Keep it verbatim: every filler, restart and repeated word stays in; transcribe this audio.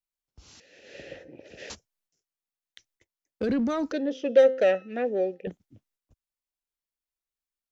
Рыбалка на судака на Волге.